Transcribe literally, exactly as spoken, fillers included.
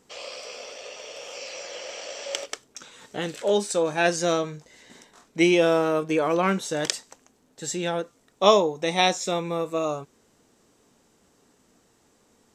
And also has um the uh the alarm set to see how it, oh they had some of uh